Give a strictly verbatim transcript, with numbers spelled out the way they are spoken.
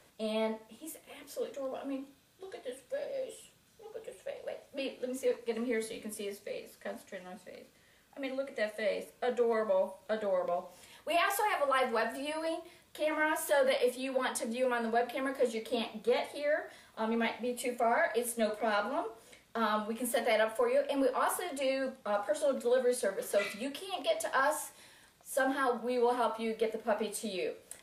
And he's absolutely adorable. I mean, look at this face. Look at this face. Wait, wait let me see, get him here so you can see his face. Concentrate on his face. I mean, look at that face. Adorable, adorable. We also have a live web viewing camera so that if you want to view him on the web camera because you can't get here, um, you might be too far, it's no problem. Um, we can set that up for you. And we also do uh, personal delivery service. So if you can't get to us, somehow we will help you get the puppy to you.